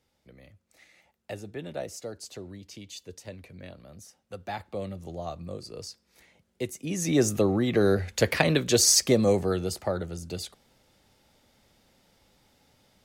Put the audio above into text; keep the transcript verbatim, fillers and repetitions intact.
to me. As Abinadi starts to reteach the Ten Commandments, the backbone of the law of Moses, it's easy as the reader to kind of just skim over this part of his discourse.